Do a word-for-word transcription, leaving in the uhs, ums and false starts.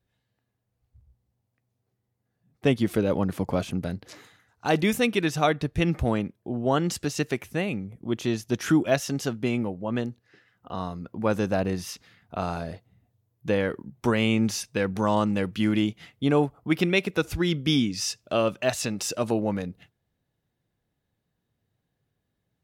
Thank you for that wonderful question, Ben. I do think it is hard to pinpoint one specific thing, which is the true essence of being a woman, um, whether that is uh, their brains, their brawn, their beauty. You know, we can make it the three B's of essence of a woman.